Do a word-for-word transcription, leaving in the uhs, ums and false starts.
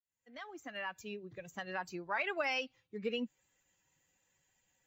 And then we send it out to you. We're going to send it out to you right away. You're getting